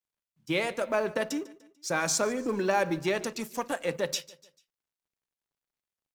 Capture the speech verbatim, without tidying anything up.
jeetaɓal tati sa sawi ɗum laabi jeetati fota e tati